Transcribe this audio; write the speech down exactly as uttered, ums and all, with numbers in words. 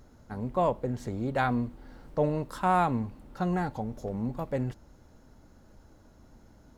หนังก็เป็นสีดำตรงข้ามข้างหน้าของผมก็เป็น